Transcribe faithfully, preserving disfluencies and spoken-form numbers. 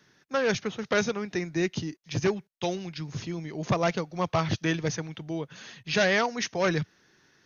Não, e as pessoas parecem não entender que dizer o tom de um filme ou falar que alguma parte dele vai ser muito boa já é um spoiler.